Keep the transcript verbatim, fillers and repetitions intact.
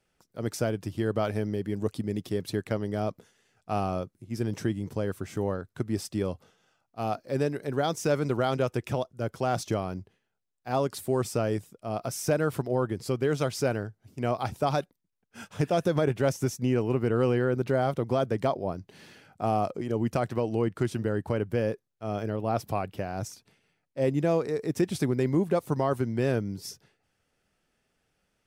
I'm excited to hear about him maybe in rookie mini camps here coming up. Uh, he's an intriguing player for sure. Could be a steal. Uh, and then in round seven, to round out the, cl the class, John, Alex Forsyth, uh, a center from Oregon. So there's our center. You know, I thought I thought they might address this need a little bit earlier in the draft. I'm glad they got one. Uh, you know, we talked about Lloyd Cushenberry quite a bit uh, in our last podcast. And, you know, it, it's interesting. When they moved up for Marvin Mims,